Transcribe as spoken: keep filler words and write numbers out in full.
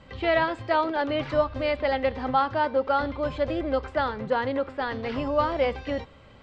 Shahraj town अमीर चौक में cylinder धमाका, दुकान को शदीद नुकसान, जानी नुकसान नहीं हुआ। रेस्क्यू